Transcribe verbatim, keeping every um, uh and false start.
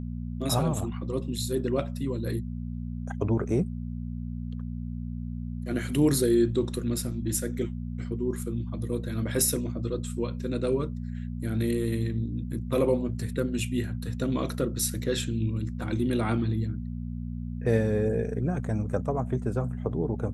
مثلا في اه المحاضرات مش زي دلوقتي ولا ايه؟ حضور ايه؟ يعني حضور زي الدكتور مثلا بيسجل حضور في المحاضرات. يعني انا بحس المحاضرات في وقتنا دوت يعني الطلبة ما بتهتمش بيها، بتهتم اكتر بالسكاشن والتعليم العملي يعني. آه لا، كان كان طبعا في التزام في الحضور، وكان